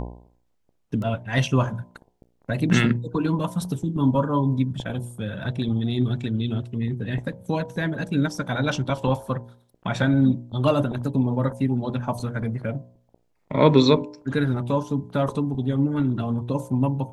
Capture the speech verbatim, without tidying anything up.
تبقى عايش لوحدك، فاكيد مش هتبقى امم. كل يوم بقى فاست فود من بره، وتجيب مش عارف آه، اكل من منين واكل منين واكل منين. انت محتاج في وقت تعمل اكل لنفسك على الاقل عشان تعرف توفر، وعشان غلط انك تاكل من بره كتير والمواد الحافظه والحاجات دي، فاهم؟ اه بالظبط. فكره انك تقف تعرف تطبخ دي عموما، او انك تقف في المطبخ